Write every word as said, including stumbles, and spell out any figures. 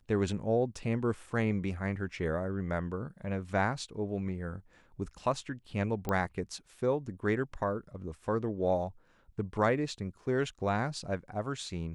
There was an old tambour frame behind her chair, I remember, and a vast oval mirror with clustered candle brackets filled the greater part of the further wall, the brightest and clearest glass I've ever seen,